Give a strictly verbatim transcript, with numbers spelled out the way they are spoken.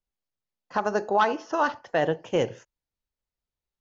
Cafodd y gwaith o adfer y cyrff